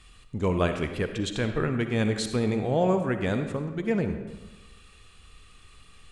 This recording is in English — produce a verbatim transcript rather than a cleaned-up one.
Golightly kept his temper and began explaining all over again from the beginning.